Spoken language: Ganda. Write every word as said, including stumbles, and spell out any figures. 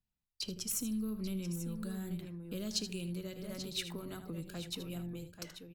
kye kisinga obunene mu Uganda era kigendera ddala ne kikoona ku bikajjo bya Metta.